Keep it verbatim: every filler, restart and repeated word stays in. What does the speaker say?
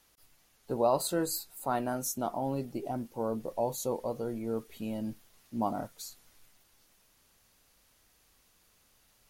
The Welsers financed not only the emperor but also other European monarchs.